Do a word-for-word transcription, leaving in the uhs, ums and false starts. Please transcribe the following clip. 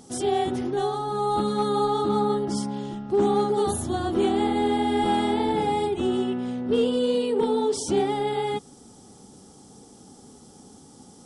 Przetchnąć błogosławieni miłosierni.